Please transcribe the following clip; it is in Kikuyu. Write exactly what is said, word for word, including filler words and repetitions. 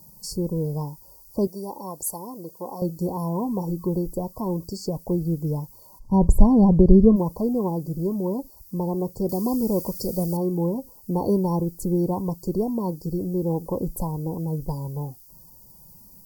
Ciũrwega, bengi ya Absa nĩkuo aingĩ ao mahingũrĩte akaunti cia kũigithia. Absa yambĩrĩirio mwaka-inĩ wa ngiri ĩmwe magana kenda ma mĩrongo kenda na ĩmwe na ĩna aruti wĩra makĩria ma ngiri mĩrongo ĩtano na ithano.